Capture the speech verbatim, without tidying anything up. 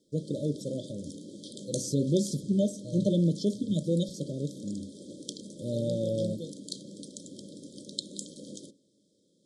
ذكر قوي بصراحه يعني. بس بص في ناس آه. انت لما تشوفهم هتلاقي نفسك عارفهم. آه